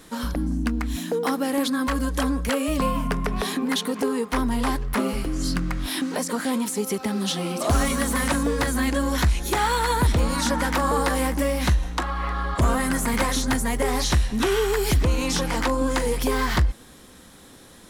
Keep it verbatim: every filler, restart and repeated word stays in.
Обережна буду тонкий лід, не шкодую помилятись, без кохання в світі темно жить. Ой, не знайду, не знайду я більше такого, як ти. Ой, не знайдеш, не знайдеш ні більше такого, як я.